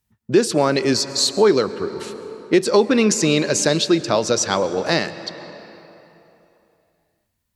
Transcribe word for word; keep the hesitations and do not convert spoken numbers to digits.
This one is spoiler-proof. Its opening scene essentially tells us how it will end.